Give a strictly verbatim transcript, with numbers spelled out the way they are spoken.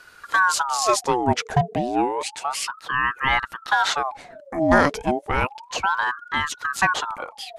This system, which could be used to secure gratification, are not, in fact, treated as consumption goods.